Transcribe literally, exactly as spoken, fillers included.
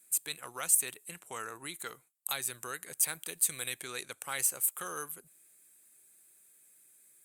has been arrested in Puerto Rico. Eisenberg attempted to manipulate the price of Curve